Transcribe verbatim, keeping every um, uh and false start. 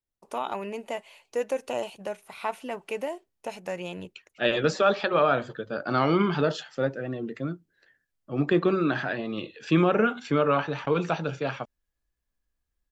مقطوع، او ان انت تقدر تحضر في حفلة وكده، تحضر يعني. أي ده السؤال حلو قوي على فكره. انا عموما ما حضرتش حفلات اغاني قبل كده، او ممكن يكون ح- يعني في مره في مره واحده حاولت احضر فيها حفله.